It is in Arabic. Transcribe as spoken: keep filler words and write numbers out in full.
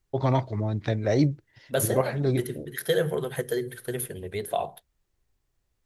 وكان ما انت اللعيب بس بيروح هي ل... بت- بتختلف برضه، الحته دي بتختلف في اللي بيدفع اكتر.